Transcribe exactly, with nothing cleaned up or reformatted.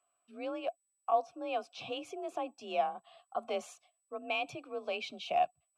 really, ultimately, I was chasing this idea of this romantic relationship